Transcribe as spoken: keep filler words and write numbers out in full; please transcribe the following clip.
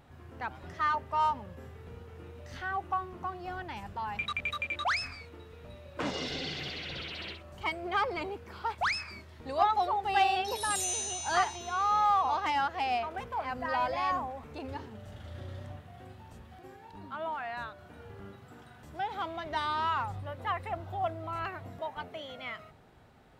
กับข้าวกล้องข้าวกล้องกล้องยี่ห้อไหนคะตอยแคนนอนเลยนี่ก้อนหรือว่าฟุ้งฟิ้งตอนนี้เออโอเคโอเคเขาไม่สนใจแล้วกินก่อนอร่อยอ่ะไม่ธรรมดารสชาติเข้มข้นมากปกติเนี่ย